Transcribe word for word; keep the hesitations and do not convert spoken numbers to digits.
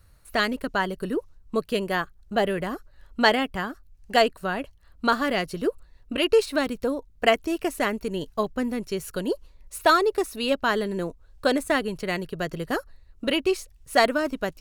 స్థానిక పాలకులు, ముఖ్యంగా బరోడా, మరాఠా, గైక్వాడ్ మహారాజులు బ్రిటిష్ వారితో ప్రత్యేక శాంతిని ఒప్పందం చేసుకొని స్థానిక స్వీయ పాలనను కొనసాగించడానికి బదులుగా బ్రిటిష్ సర్వాధిపత్యం